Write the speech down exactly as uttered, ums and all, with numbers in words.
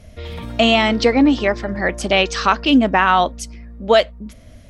And you're going to hear from her today talking about what